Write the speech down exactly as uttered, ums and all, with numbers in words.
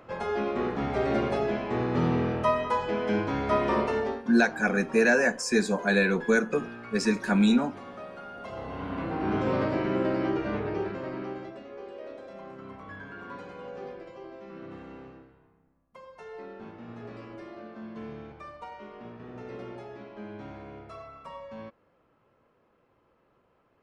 La carretera de acceso al aeropuerto es el camino